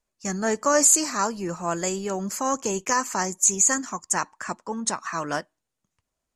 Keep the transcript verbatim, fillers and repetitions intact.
人類該思考如何利用科技加快自身學習及工作效率